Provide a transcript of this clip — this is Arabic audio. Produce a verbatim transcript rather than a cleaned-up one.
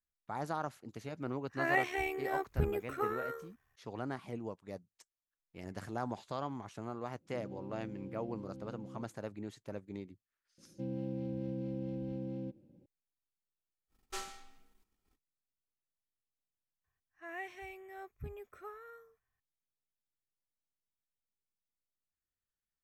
فعايز اعرف انت شايف من وجهة I نظرك hang ايه up اكتر when you مجال call. دلوقتي شغلانه حلوه بجد، يعني دخلها محترم، عشان انا الواحد تعب والله من جو المرتبات ام خمس تلاف جنيه و6000 جنيه دي. I hang up when you call.